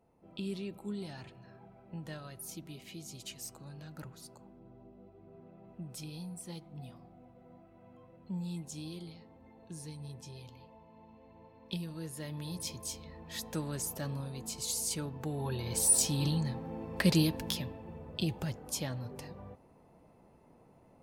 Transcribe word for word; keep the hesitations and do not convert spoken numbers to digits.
и регулярно давать себе физическую нагрузку. День за днем, неделя за неделей. И вы заметите, что вы становитесь все более сильным, крепким и подтянутым.